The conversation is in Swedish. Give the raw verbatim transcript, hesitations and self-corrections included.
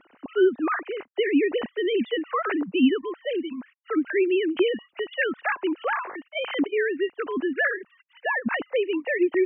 Food Market, they're your destination for unbeatable savings. From premium gifts to show-stopping flowers and irresistible desserts. Start by saving thirty through